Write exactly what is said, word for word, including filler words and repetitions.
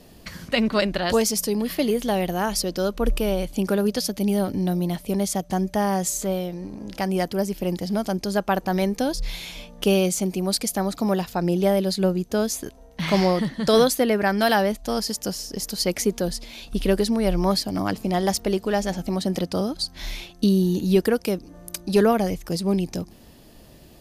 te encuentras? Pues estoy muy feliz, la verdad, sobre todo porque Cinco Lobitos ha tenido nominaciones a tantas eh, candidaturas diferentes, ¿no? Tantos apartamentos que sentimos que estamos como la familia de los lobitos, como todos celebrando a la vez todos estos, estos éxitos, y creo que es muy hermoso, ¿no? Al final las películas las hacemos entre todos y yo creo que yo lo agradezco, es bonito.